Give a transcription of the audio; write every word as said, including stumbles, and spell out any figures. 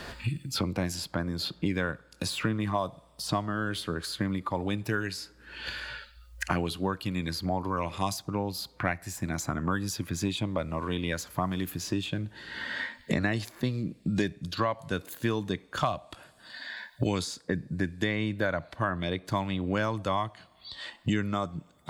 sometimes spending either extremely hot summers or extremely cold winters. I was working in small rural hospitals, practicing as an emergency physician, but not really as a family physician. And I think the drop that filled the cup was the day that a paramedic told me, well, doc, you're not